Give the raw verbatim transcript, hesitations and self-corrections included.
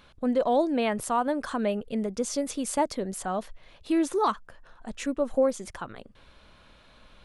When the old man saw them coming in the distance, he said to himself, "Here's luck! A troop of horses coming."